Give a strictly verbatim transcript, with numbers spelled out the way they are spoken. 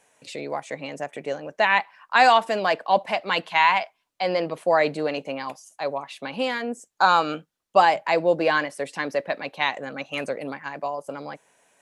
make sure you wash your hands after dealing with that. I often like, I'll pet my cat and then before I do anything else, I wash my hands. Um, but I will be honest, there's times I pet my cat and then my hands are in my eyeballs and I'm like,